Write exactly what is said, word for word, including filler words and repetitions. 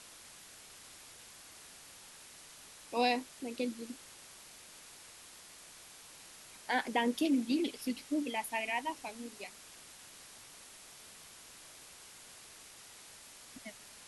Ouais, dans quelle ville? Hein, dans quelle ville se trouve la Sagrada Familia?